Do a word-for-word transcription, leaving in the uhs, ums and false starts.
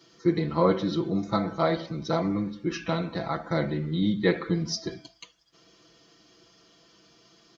für den heute so umfangreichen Sammlungsbestand der Akademie der Künste.